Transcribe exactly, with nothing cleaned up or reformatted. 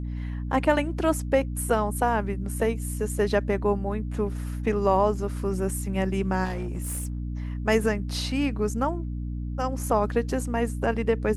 Aquela introspecção, sabe? Não sei se você já pegou muito filósofos assim ali mais mais antigos, não não Sócrates, mas ali depois